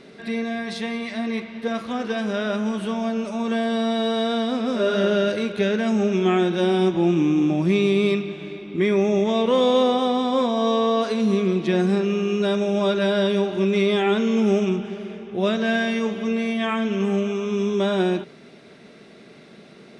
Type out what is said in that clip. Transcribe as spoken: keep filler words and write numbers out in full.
شيئا اتخذها هزوا أولئك لهم عذاب مهين من ورائهم جهنم ولا يغني عنهم ولا يغني عنهم ما